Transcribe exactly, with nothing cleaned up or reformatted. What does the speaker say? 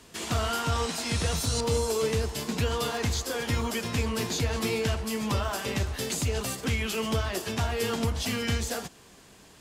А он тебя целует, говорит, что любит и ночами обнимает, к сердцу прижимает, а я мучаюсь от...